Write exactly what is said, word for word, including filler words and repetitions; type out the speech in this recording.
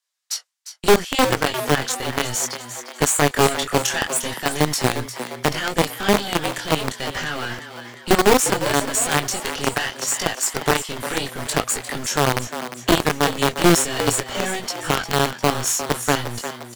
You'll hear the red flags they missed, the psychological traps they fell into, and how they finally reclaimed their power. You'll also learn the scientifically backed steps for breaking free from toxic control, even when the abuser is a parent, partner, boss, or friend.